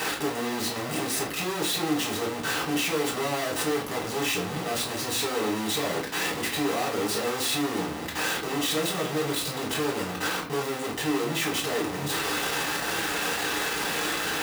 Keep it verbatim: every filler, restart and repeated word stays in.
He secures syllogism and shows why a third proposition must necessarily result if two others are assumed, but which does not help us to determine whether the two initial statements